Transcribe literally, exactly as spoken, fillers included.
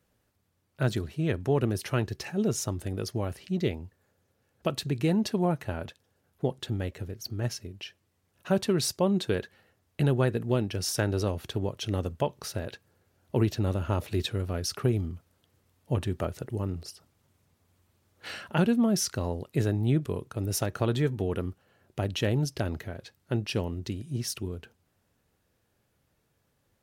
As you'll hear, boredom is trying to tell us something that's worth heeding, but to begin to work out what to make of its message, how to respond to it in a way that won't just send us off to watch another box set, or eat another half litre of ice cream, or do both at once. Out of My Skull is a new book on the psychology of boredom by James Dankert and John D. Eastwood.